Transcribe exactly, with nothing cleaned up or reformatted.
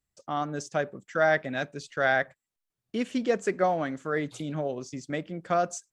on this type of track and at this track, if he gets it going for eighteen holes, he's making cuts